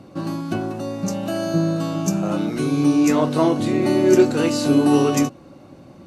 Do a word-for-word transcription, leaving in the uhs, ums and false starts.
Ami, entends-tu le cri sourd du